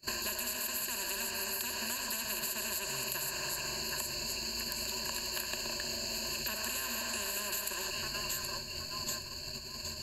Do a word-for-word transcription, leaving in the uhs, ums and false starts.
L'acquisizione della quota non deve essere eseguita.